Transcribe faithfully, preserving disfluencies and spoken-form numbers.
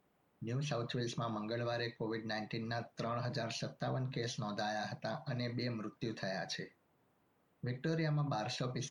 New south વેલ્સમાં મંગળવારે Covid નાઇન્ટીનના ત્રણ હજાર સત્તાવન કેસ નોંધાયા હતા અને બે મૃત્યુ થયા છે. વિક્ટોરિયામાં બારસો